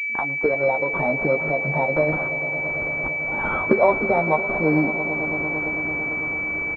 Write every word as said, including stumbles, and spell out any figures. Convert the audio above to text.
and grade level playing field for competitors. We also then want to